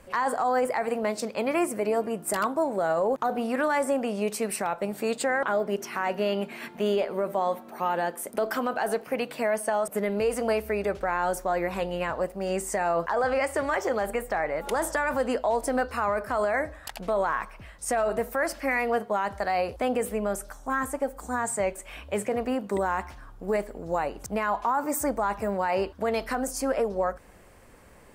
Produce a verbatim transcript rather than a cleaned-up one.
As always, everything mentioned in today's video will be down below. I'll be utilizing the YouTube shopping feature. I will be tagging the Revolve products. They'll come up as a pretty carousel. It's an amazing way for you to browse while you're hanging out with me. So I love you guys so much, and let's get started. Let's start off with the ultimate power color, black. So the first pairing with black that I think is the most classic of classics is gonna be black with white. Now, obviously black and white, when it comes to a work